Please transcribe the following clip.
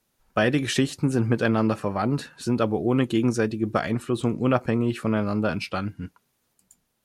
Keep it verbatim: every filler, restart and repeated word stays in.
Beide Geschichten sind miteinander verwandt, sind aber ohne gegenseitige Beeinflussung unabhängig voneinander entstanden.